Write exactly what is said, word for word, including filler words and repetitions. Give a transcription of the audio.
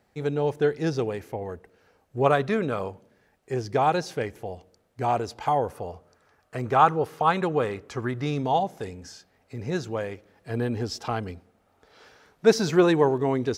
even know if there is a way forward. What I do know is God is faithful, God is powerful, and God will find a way to redeem all things in His way and in His timing. This is really where we're going to